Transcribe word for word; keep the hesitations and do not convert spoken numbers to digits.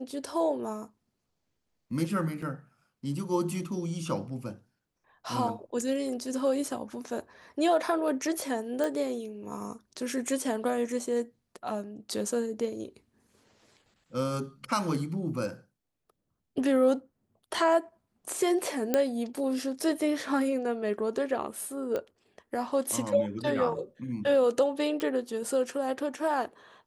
剧透吗？没事儿没事儿，你就给我剧透一小部分。好，嗯，我就给你剧透一小部分。你有看过之前的电影吗？就是之前关于这些嗯角色的电影，呃，看过一部分。比如他先前的一部是最近上映的《美国队长四》，然后其啊，中美国队长。就有就嗯有冬兵这个角色出来客串，